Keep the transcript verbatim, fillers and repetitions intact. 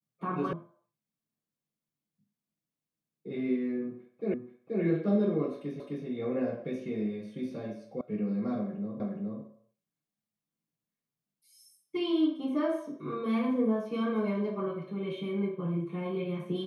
Está Entonces, bueno. eh, bueno, bueno, y los Thunderbolts, que, que sería una especie de Suicide Squad, pero de Marvel, ¿no? Marvel, ¿no? Sí, quizás me da la sensación, obviamente por lo que estuve leyendo y por el tráiler y así,